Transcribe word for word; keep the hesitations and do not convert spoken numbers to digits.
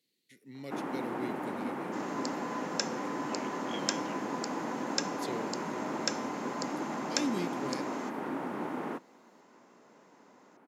much better week than I did. So my week went